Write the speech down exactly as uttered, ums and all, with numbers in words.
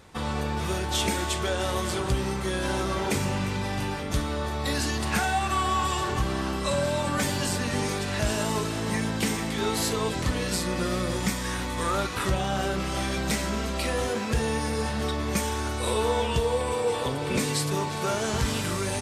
The church bells are ringing. Is it heaven or is it hell? You keep yourself prisoner for a crime you didn't commit. Oh Lord, please stop that.